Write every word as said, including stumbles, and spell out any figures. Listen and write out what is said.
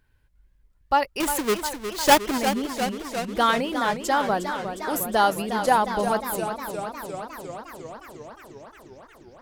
ਪਰ ਇਸ ਵਿੱਚ ਸ਼ੱਕ ਨਹੀਂ ਕਿ ਗਾਣੇ-ਨਾਚਾਂ ਵੱਲ ਉਸ ਦਾ ਵੀ ਰੁਝਾਅ ਬਹੁਤ ਸੀ।